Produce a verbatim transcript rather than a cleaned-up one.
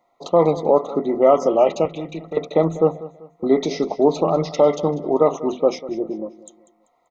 Austragungsort für diverse Leichtathletik-Wettkämpfe, politische Großveranstaltungen oder Fußballspiele genutzt.